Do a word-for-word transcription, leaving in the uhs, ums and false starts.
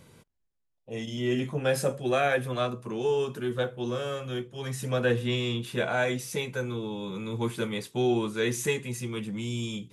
E ele começa a pular de um lado pro outro e vai pulando e pula em cima da gente. Aí senta no, no rosto da minha esposa, aí senta em cima de mim.